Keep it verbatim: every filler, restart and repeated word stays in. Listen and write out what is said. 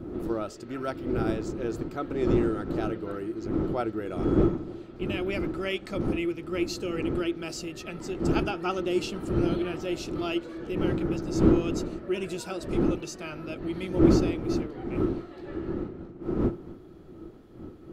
For us to be recognized as the company of the year in our category is a, quite a great honor. You know, we have a great company with a great story and a great message, and to, to have that validation from an organisation like the American Business Awards really just helps people understand that we mean what we say and we say what we mean.